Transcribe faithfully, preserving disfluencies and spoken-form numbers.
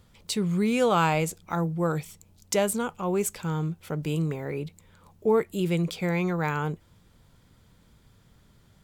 To realize our worth does not always come from being married or even carrying around